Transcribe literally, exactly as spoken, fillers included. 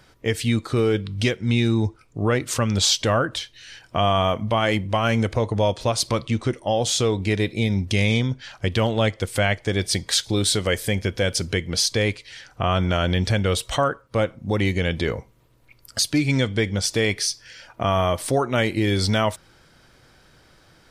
if you could get Mew right from the start uh, by buying the Pokeball Plus, but you could also get it in game. I don't like the fact that it's exclusive. I think that that's a big mistake on uh, Nintendo's part, but what are you going to do? Speaking of big mistakes, uh, Fortnite is now